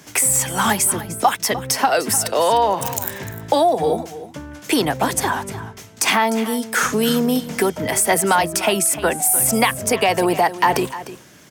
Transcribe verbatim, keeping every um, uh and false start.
slice of buttered toast, oh. Or peanut butter. Tangy, creamy goodness as my taste buds snap together with that added